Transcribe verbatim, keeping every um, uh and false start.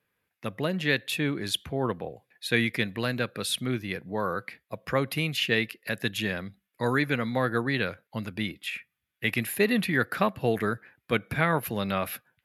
The BlendJet two is portable, so you can blend up a smoothie at work, a protein shake at the gym, or even a margarita on the beach. It can fit into your cup holder, but powerful enough